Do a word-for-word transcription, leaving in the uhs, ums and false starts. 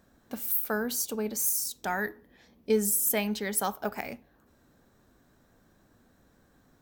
The first way to start is saying to yourself, okay,